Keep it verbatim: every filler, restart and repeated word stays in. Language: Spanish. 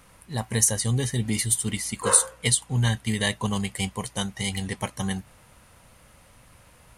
La prestación de servicios turísticos es una actividad económica importante en el departamento.